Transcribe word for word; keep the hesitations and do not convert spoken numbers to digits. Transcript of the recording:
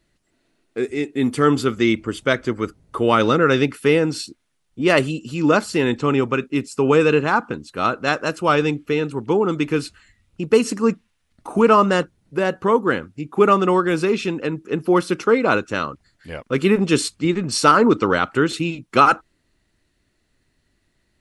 in terms of the perspective with Kawhi Leonard, I think fans, yeah, he he left San Antonio, but it, it's the way that it happened, Scott. That that's why I think fans were booing him, because he basically quit on that that program. He quit on an organization and, and forced a trade out of town. Yeah, like he didn't just he didn't sign with the Raptors. He got